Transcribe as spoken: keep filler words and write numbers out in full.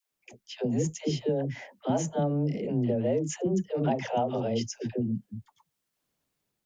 protektionistische Maßnahmen in der Welt sind im Agrarbereich zu finden.